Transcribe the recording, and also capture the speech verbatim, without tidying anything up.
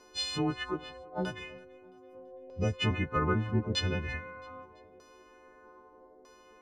सोच कुछ अलग है। बच्चों की परवरिश भी कुछ अलग है।